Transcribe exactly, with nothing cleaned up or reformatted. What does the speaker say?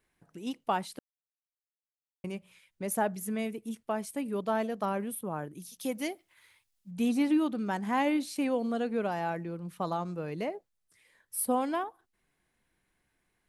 İlk başta hani mesela bizim evde ilk başta Yoda ile Darius vardı. İki kedi, deliriyordum ben. Her şeyi onlara göre ayarlıyorum falan böyle. Sonra